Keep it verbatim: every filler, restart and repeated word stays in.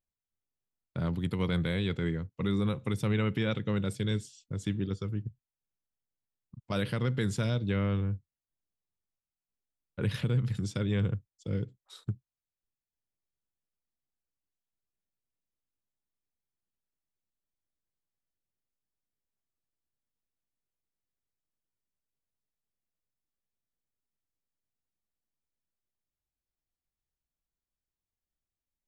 Está un poquito potente, ¿eh? Yo te digo. Por eso, no- por eso a mí no me pidas recomendaciones así filosóficas. Para dejar de pensar, yo no. Para dejar de pensar, yo no, ¿sabes?